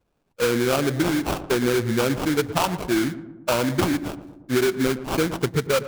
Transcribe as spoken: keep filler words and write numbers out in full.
And on the beach, and there's one thing to come to, on the beach, would it make sense to put that